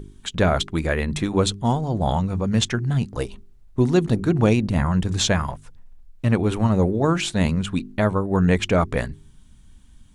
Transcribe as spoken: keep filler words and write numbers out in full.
Next dust we got into was all along of a Mister Knightley, who lived a good way down to the south, and it was one of the worst things we ever were mixed up in.